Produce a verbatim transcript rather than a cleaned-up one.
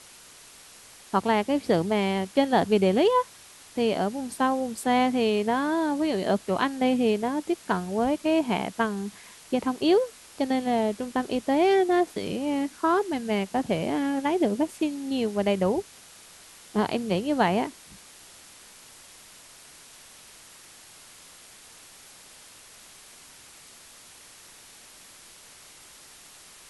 hoặc là cái sự mà chênh lệch về địa lý á, thì ở vùng sâu vùng xa thì nó, ví dụ như ở chỗ Anh đây thì nó tiếp cận với cái hạ tầng giao thông yếu, cho nên là trung tâm y tế nó sẽ khó mà mà có thể à, lấy được vaccine nhiều và đầy đủ. À, em nghĩ như vậy á.